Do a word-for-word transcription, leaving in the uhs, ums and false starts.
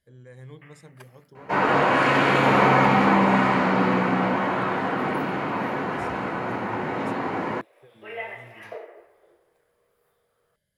الهنود مثلا بيحطوا برضه الهندي.